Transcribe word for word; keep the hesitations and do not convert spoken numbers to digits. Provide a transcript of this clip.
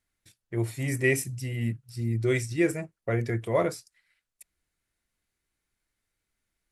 Eu fiz desse de, de dois dias, né? quarenta e oito horas.